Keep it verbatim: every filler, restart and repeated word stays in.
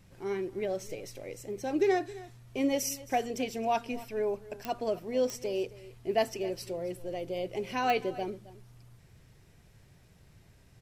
on real estate stories. And so I'm going to, in this presentation, walk you through a couple of real estate investigative stories that I did and how I did them.